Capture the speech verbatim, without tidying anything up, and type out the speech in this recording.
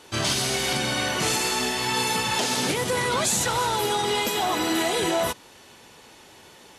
别对我说永远永远永远。